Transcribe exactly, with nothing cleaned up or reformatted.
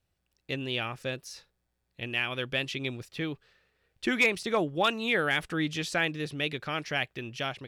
in the offense. And now they're benching him with two two games to go, one year after he just signed this mega contract and Josh